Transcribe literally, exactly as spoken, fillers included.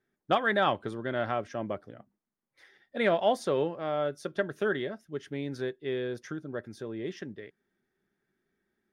Not right now, because we're going to have Sean Buckley on. Anyhow, also, uh, September thirtieth, which means it is Truth and Reconciliation Day.